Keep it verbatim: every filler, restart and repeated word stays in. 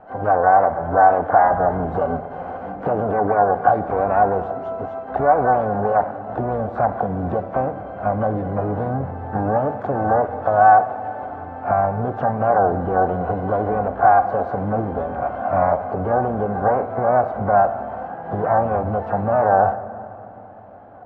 We've got a lot of water problems and doesn't go well with paper, and I was struggling with doing something different, uh, maybe moving. We went to look at uh, Mitchell Metal building because they were in the process of moving. Uh, the building didn't work for us, but the owner of Mitchell Metal